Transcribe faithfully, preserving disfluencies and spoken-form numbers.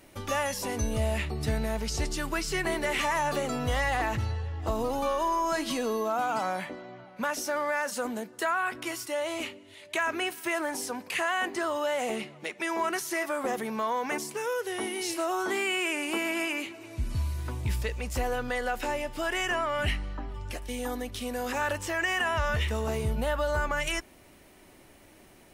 Blessing, yeah. Turn every situation into heaven, yeah. Oh, you are my sunrise on the darkest day. Got me feeling some kind of way. Make me wanna savor every moment slowly, slowly. You fit me, tailor-made, love how you put it on. Got the only key, know how to turn it on. The way you nibble on my ear.